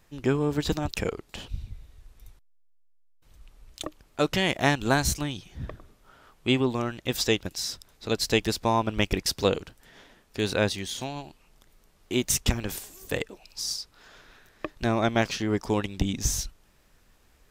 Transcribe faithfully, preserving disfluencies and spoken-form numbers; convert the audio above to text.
go over to that code. Okay, and lastly, we will learn if statements. So let's take this bomb and make it explode. Because as you saw, it kind of fails. Now I'm actually recording these